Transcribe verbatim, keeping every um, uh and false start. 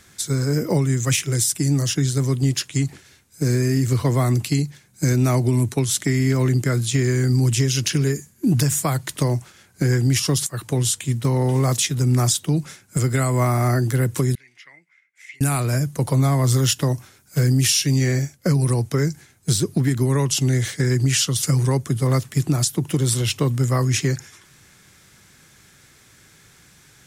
Oli Wasilewskiej, naszej zawodniczki i wychowanki na ogólnopolskiej olimpiadzie młodzieży, czyli de facto w mistrzostwach Polski do lat siedemnastu. Wygrała grę pojedynczą. W finale pokonała zresztą mistrzynię Europy z ubiegłorocznych mistrzostw Europy do lat piętnastu, które zresztą odbywały się